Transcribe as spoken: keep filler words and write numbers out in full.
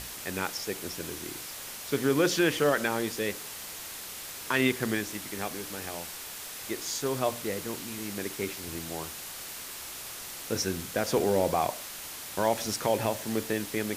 and not sickness and disease. So if you're listening to the show right now and you say, I need to come in and see if you can help me with my health, get so healthy I don't need any medications anymore. Listen, that's what we're all about. Our office is called Health From Within Family